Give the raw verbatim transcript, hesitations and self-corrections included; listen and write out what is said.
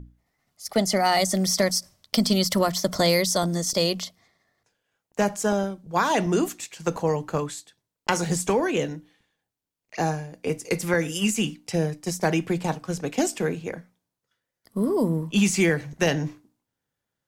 squints her eyes and starts continues to watch the players on the stage. That's uh, why I moved to the Coral Coast. As a historian, uh, it's it's very easy to, to study pre-cataclysmic history here. Ooh. Easier than